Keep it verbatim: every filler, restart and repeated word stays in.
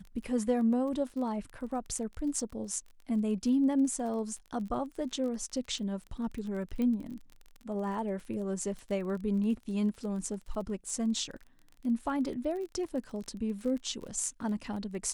because their mode of life corrupts their principles, and they deem themselves above the jurisdiction of popular opinion. The latter feel as if they were beneath the influence of public censure, and find it very difficult to be virtuous on account of extreme